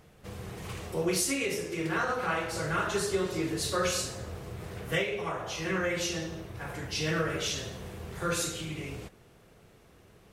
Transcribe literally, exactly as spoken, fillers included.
What we see is that the Amalekites are not just guilty of this first sin. They are generation after generation persecuting